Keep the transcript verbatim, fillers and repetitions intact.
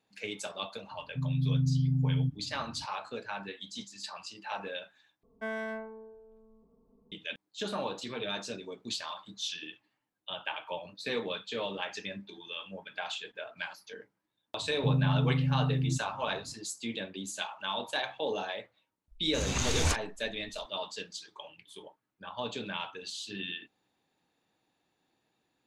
可以找到更好的工作机会。我不像查克他的一技之长，其实他的，就算我有机会留在这里，我也不想要一直呃打工，所以我就来这边读了墨尔本大学的 Master， 所以我拿了 Working Holiday Visa， 后来就是 Student Visa， 然后再后来毕业了以后就开始在这边找到正职工作，然后就拿的是